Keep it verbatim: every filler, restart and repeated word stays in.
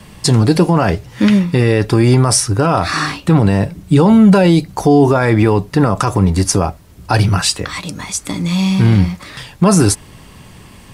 にも出てこない、うんえー、と言いますが、はい、でもね四大口蓋病っていうのは過去に実はありましてありましたね、うん、まず